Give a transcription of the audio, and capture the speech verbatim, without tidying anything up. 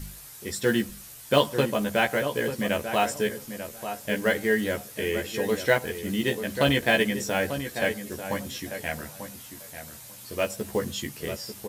a sturdy belt clip on the back right there. It's made out of plastic. And right here you have a shoulder strap if you need it, and plenty of padding inside to protect your point and shoot camera. So that's the point and shoot case.